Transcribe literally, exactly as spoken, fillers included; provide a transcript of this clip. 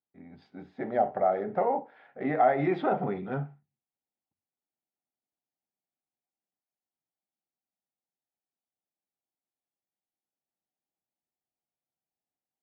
ser minha praia. Então, aí aí isso é ruim, né?